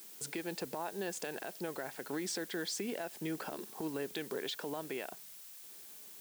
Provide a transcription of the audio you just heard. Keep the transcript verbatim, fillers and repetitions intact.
was given to botanist and ethnographic researcher C F Newcomb, who lived in British Columbia.